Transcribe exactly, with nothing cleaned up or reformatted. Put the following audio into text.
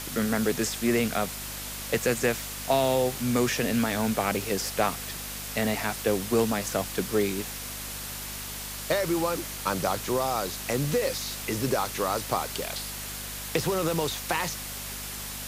remember this feeling of, it's as if all motion in my own body has stopped, and I have to will myself to breathe. Hey everyone, I'm Doctor Oz, and this is the Doctor Oz Podcast. It's one of the most fast